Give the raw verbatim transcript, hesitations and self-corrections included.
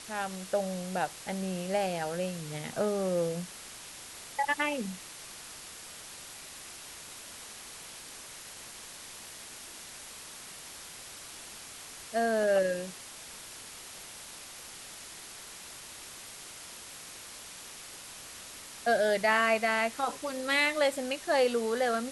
ทำตรงแบบอันนี้แล้วอะไรอย่างเงี้ยเออได้เออเออเออได้ได้ขอบคุณมากเลยฉันไม่เคยรู้เลยว่า